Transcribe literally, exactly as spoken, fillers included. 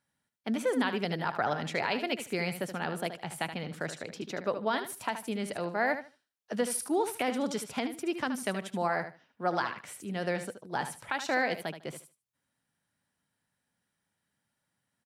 and this is not even in upper elementary. I even experienced this when I was like a second and first grade teacher. But once testing is over, the school schedule just tends to become so much more relaxed. You know, there's less pressure. It's like this